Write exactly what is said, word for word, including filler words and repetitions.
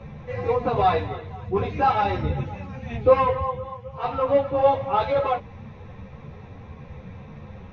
कौन सा आएंगे, उड़ीसा आएंगे, तो हम लोगों को आगे बढ़